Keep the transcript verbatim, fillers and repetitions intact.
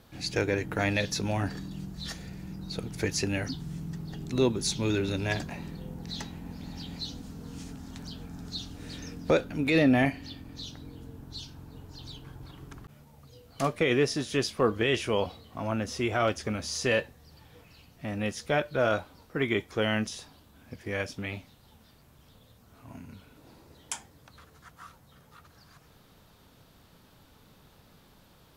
Still got to grind that some more so it fits in there a little bit smoother than that. But I'm getting there. Okay, this is just for visual. I want to see how it's going to sit. And it's got uh, pretty good clearance, if you ask me. Um,